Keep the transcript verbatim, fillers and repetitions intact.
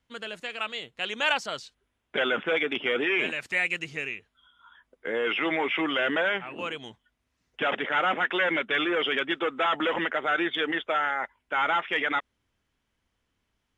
Με τελευταία γραμμή. Καλημέρα σας. Τελευταία και τυχερή. Τελευταία και τυχερή. Ε, ζου μου, σου λέμε. Αγόρι μου. Και από τη χαρά θα κλαίμε. Τελείωσε. Γιατί το double έχουμε καθαρίσει εμείς τα, τα ράφια για να...